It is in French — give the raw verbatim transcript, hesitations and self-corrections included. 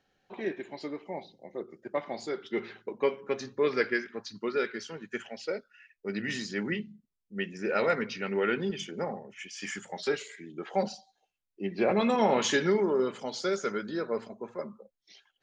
Ok, t'es français de France, en fait. T'es pas français. Parce que quand, quand il te pose la, que- quand il me posait la question, il était français. Au début, je disais oui. Mais il disait, ah ouais, mais tu viens de Wallonie. Je dis, non, je suis- si je suis français, je suis de France. Et il disait, ah non, non, chez nous, euh, français, ça veut dire euh, francophone, quoi.